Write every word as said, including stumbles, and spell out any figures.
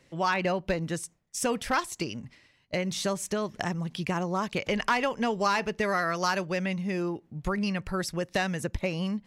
wide open, just so trusting. And she'll still, I'm like, you got to lock it. And I don't know why, but there are a lot of women who bringing a purse with them is a pain.